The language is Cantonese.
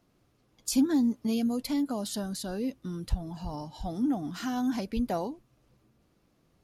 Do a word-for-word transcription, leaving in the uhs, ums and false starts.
請問你有冇聽過上水梧桐河恐龍坑喺邊度？